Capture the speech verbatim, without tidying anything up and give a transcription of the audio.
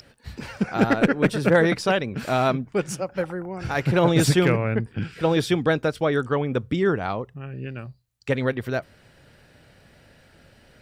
uh, which is very exciting. Um, What's up, everyone? I can only How's assume. can only assume, Brent. That's why you're growing the beard out. Uh, you know, getting ready for that